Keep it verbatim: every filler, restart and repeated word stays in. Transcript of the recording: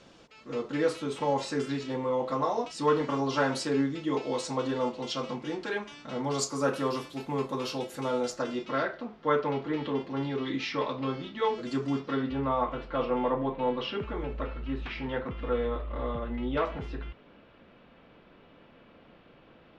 Приветствую снова всех зрителей моего канала. Сегодня продолжаем серию видео о самодельном планшетном принтере. Можно сказать, я уже вплотную подошел к финальной стадии проекта. По этому принтеру планирую еще одно видео, где будет проведена, так скажем, работа над ошибками, так как есть еще некоторые э, неясности.